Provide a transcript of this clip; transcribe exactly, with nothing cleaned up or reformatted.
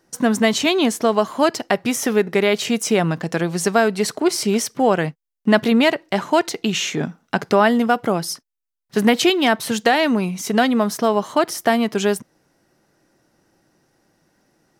В собственном значении слово hot описывает горячие темы, которые вызывают дискуссии и споры. Например, a hot issue – актуальный вопрос. В значении обсуждаемый синонимом слова hot станет уже